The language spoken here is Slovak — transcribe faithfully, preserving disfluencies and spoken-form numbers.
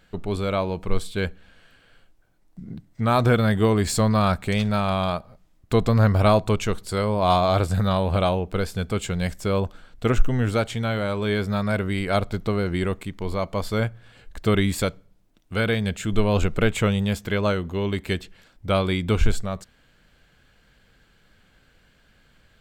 pozeralo proste nádherné góly Sona a Kanea a Tottenham hral to, čo chcel a Arsenal hral presne to, čo nechcel. Trošku mi už začínajú aj liesť na nervy Artetové výroky po zápase, ktorý sa verejne čudoval, že prečo oni nestrieľajú góly, keď dali do šestnástich.